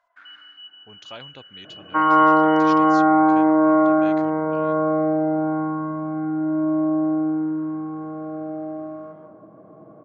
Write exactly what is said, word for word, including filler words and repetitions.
Rund dreihundert Meter nördlich liegt die Station Canton der Bakerloo Line.